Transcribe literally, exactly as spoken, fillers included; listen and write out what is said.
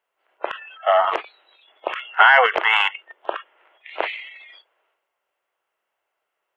Uh, I would be